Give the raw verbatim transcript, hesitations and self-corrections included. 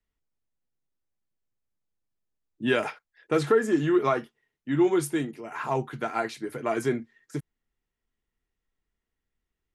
Yeah, that's crazy. You like you'd almost think like how could that actually be affected? Like as in